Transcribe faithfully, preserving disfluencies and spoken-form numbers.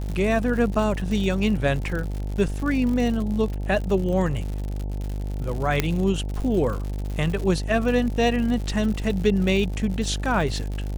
Gathered about the young inventor, the three men looked at the warning. The writing was poor, and it was evident that an attempt had been made to disguise it.